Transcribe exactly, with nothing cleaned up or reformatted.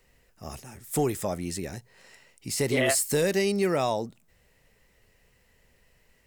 oh no, forty-five years ago. He said yeah. he was thirteen year old.